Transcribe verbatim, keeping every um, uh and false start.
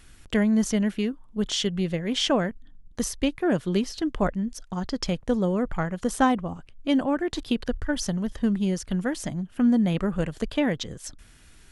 During this interview, which should be very short, the speaker of least importance ought to take the lower part of the sidewalk in order to keep the person with whom he is conversing from the neighborhood of the carriages.